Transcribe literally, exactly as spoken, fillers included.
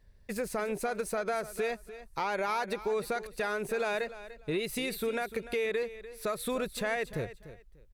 इस संसद सदस्य आ राजकोषक चांसलर ऋषि सुनक केर ससुर छथि।